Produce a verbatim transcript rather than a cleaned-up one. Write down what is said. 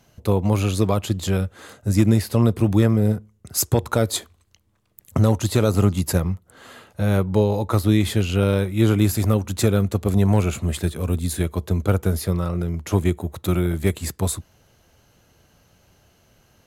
to możesz zobaczyć, że z jednej strony próbujemy spotkać nauczyciela z rodzicem, bo okazuje się, że jeżeli jesteś nauczycielem, to pewnie możesz myśleć o rodzicu jako tym pretensjonalnym człowieku, który w jakiś sposób